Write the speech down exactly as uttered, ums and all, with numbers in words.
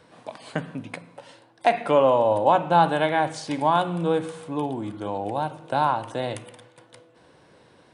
Eccolo, guardate ragazzi quando è fluido, guardate.